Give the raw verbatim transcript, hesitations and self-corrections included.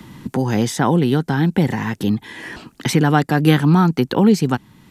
Puheissa oli jotain perääkin, sillä vaikka germantit olisivat